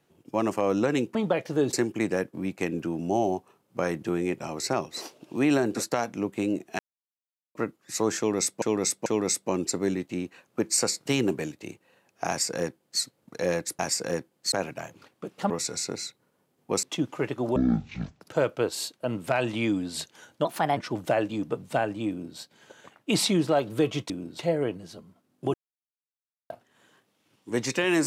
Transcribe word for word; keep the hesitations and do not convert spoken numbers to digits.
One of our learning Coming back to those simply that we can do more by doing it ourselves. We learn to start looking at social resp responsibility with sustainability as its, its, as its paradigm. But processes was two critical words: purpose and values. Not financial value, but values. Issues like vegetarianism. Vegetarianism